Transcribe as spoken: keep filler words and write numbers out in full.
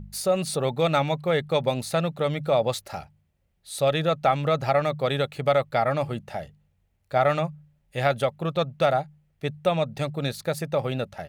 ପାର୍କିନ୍‌ସନ୍‌ସ୍ ରୋଗ ନାମକ ଏକ ବଂଶାନୁକ୍ରମିକ ଅବସ୍ଥା ଶରୀର ତାମ୍ର ଧାରଣ କରିରଖିବାର କାରଣ ହୋଇଥାଏ କାରଣ ଏହା ଯକୃତ ଦ୍ୱାରା ପିତ୍ତ ମଧ୍ୟକୁ ନିଷ୍କାସିତ ହୋଇନଥାଏ ।